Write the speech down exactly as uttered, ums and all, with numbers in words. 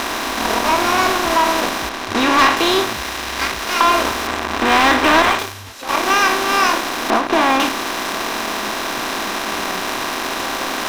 You happy? Yeah, good? Okay.